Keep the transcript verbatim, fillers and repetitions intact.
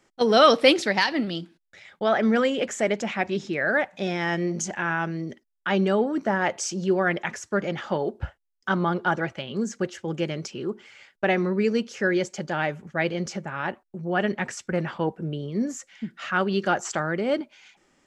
Hello, thanks for having me. Well, I'm really excited to have you here. And um, I know that you are an expert in hope, among other things, which we'll get into. But I'm really curious to dive right into that, what an expert in hope means, how you got started,